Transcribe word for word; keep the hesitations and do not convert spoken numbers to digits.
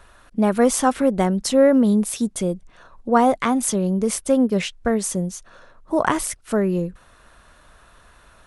Never suffer them to remain seated while answering distinguished persons who ask for you.